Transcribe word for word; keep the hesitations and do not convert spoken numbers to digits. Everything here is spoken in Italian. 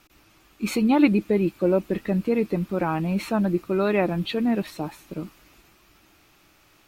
I segnali di pericolo per cantieri temporanei sono di colore arancione-rossastro.